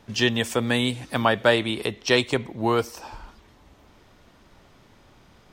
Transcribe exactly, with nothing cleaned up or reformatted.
Virginia for me and my baby at Jacob Worth